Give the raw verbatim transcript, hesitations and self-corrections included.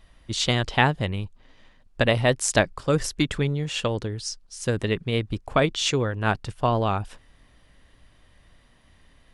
You shan't have any, but a head stuck close between your shoulders so that it may be quite sure not to fall off.